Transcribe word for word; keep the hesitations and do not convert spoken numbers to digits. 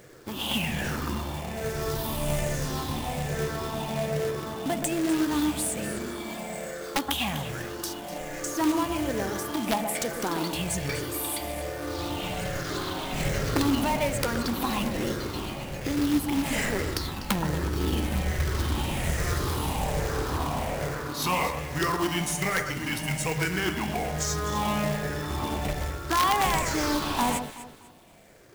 But do you know what I see? A coward. Someone who lost the guts to find his race. My brother's going to find me. Then he's going to hurt all of you. Sir, we are within striking distance of the Nebulos. Bye, Ratchet.